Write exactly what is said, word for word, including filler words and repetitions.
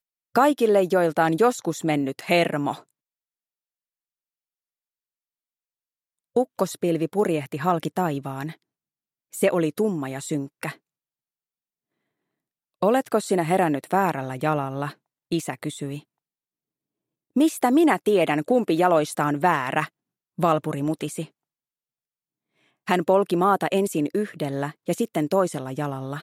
Kaikille, joilta on joskus mennyt hermo. Ukkospilvi purjehti halki taivaan. Se oli tumma ja synkkä. Oletko sinä herännyt väärällä jalalla? Isä kysyi. Mistä minä tiedän, kumpi jaloista on väärä? Valpuri mutisi. Hän polki maata ensin yhdellä ja sitten toisella jalalla.